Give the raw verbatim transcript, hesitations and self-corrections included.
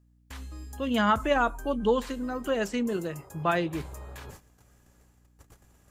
तो यहाँ पे आपको दो सिग्नल तो ऐसे ही मिल गए बाय के।